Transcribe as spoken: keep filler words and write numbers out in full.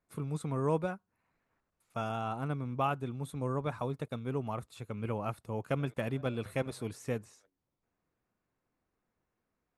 في الموسم الرابع. فانا من بعد الموسم الرابع حاولت اكمله وما عرفتش اكمله، وقفت. هو كمل تقريبا للخامس وللسادس.